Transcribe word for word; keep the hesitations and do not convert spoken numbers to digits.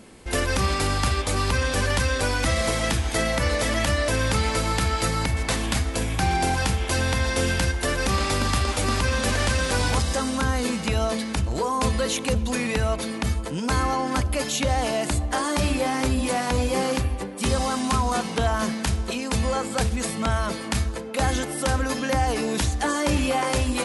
Вот она идет, лодочкой плывет, на волнах качаясь, ай-яй-яй-яй. Тело молода и в глазах весна, кажется, влюбляюсь, ай-яй-яй.